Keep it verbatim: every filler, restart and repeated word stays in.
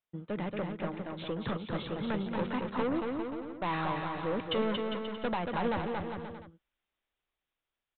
Tôi đã trùng trọng xiển thuật và xiển minh của pháp thú vào giữa trưa. Tôi bày tỏ lòng